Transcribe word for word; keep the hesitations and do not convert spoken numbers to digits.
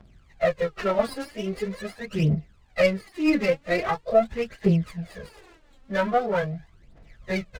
at the class of sentences again and see that they are complex sentences. Number one, they